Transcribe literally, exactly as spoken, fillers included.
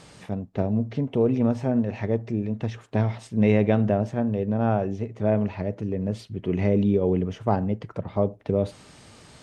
فانت ممكن تقول لي مثلا الحاجات اللي انت شفتها وحسيت ان هي جامده، مثلا لان انا زهقت بقى من الحاجات اللي الناس بتقولها لي او اللي بشوفها على النت، اقتراحات بتبقى